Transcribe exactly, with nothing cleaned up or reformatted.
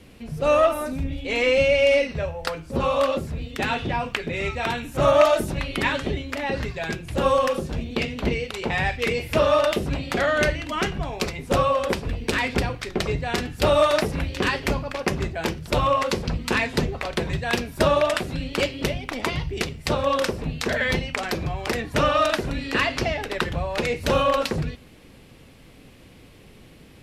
So sweet, hey Lord, so sweet. Now shout religion, so sweet. Now sing religion, so sweet. Getting really happy, so sweet. Early one morning, so sweet. I shout religion, so sweet. I talk about religion, so sweet. I sing about religion, so sweet. It made me happy, so sweet. Early one morning, so sweet. I tell everybody, so sweet.